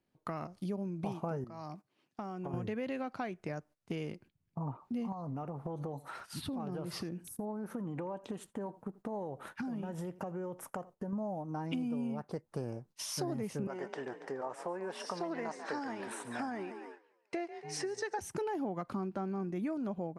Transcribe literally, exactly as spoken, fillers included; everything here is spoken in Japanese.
か よんビー とか、あ、はい、あの、はい、レベルが書いてあって、あであ、なるほど。そうあ、なじゃあ、そんです。そういうふうに色分けしておくと、はい。同じ壁を使っても難え易度をー、分けてそう練です習ができね。るっていう、あ、そういう仕組みそうです。になってるんはい。ですね。はい。で、数字が少ない方が簡単なんで、よんの方